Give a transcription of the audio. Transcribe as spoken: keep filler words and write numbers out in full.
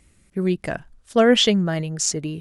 Eureka, flourishing mining city.